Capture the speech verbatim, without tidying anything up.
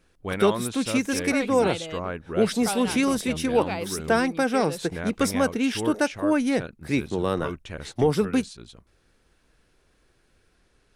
Кто-то стучит из коридора. «Уж не случилось ли чего? Встань, пожалуйста, и посмотри, что такое!» — крикнула она. «Может быть...»